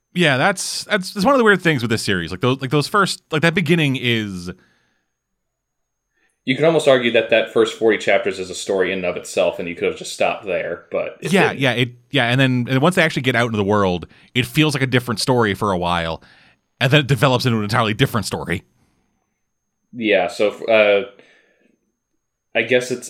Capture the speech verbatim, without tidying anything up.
Yeah, that's that's that's one of the weird things with this series. Like those like those first like that beginning is. You can almost argue that that first forty chapters is a story in and of itself, and you could have just stopped there. But it yeah, didn't. yeah, it yeah, and then and once they actually get out into the world, it feels like a different story for a while, and then it develops into an entirely different story. Yeah, so uh, I guess it's